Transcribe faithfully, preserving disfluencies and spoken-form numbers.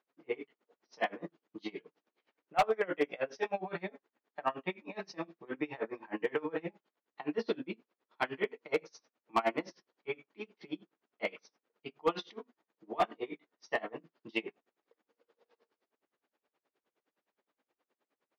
eight seven zero. Now we're going to take L C M over here, and on taking L C M, we'll be having one hundred over here, and this will be one hundred x minus eighty-three x equals to one eight seven zero.